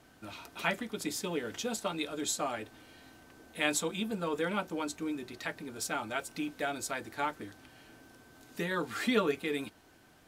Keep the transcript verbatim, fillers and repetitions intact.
The high-frequency cilia are just on the other side, and so even though they're not the ones doing the detecting of the sound, that's deep down inside the cochlear, they're really getting